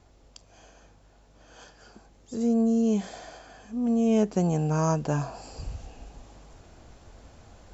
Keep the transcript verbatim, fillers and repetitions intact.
извини мне это не надо